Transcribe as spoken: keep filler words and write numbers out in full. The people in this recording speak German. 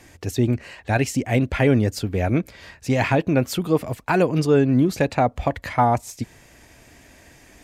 Deswegen lade ich Sie ein, Pionier zu werden. Sie erhalten dann Zugriff auf alle unsere Newsletter, Podcasts, die